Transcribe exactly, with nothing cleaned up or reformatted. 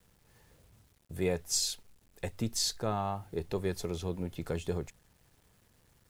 věc etická, je to věc rozhodnutí každého člověka.